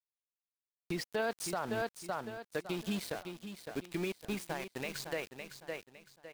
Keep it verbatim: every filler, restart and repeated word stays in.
His third son, the Gehazi, would commit suicide the next day.